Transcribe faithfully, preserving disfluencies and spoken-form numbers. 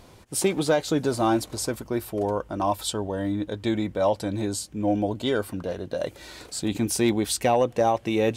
The seat was actually designed specifically for an officer wearing a duty belt in his normal gear from day to day. So you can see we've scalloped out the edge